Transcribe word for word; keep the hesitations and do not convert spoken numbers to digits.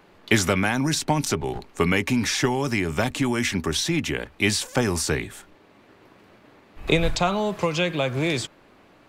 is the man responsible for making sure the evacuation procedure is fail-safe. In a tunnel project like this,